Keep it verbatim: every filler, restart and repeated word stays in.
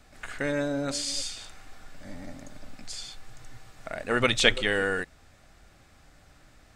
Chris, and all right, everybody check your